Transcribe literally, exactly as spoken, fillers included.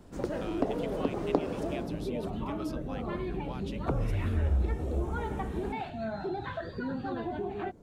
Uh, if you find any of these answers useful, give us a like while you're watching.